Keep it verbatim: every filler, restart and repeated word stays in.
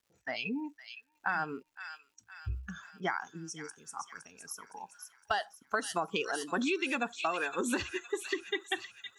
thing. Um, yeah, using this new software thing is so cool. But first of all, Caitlin, what do you think of the photos?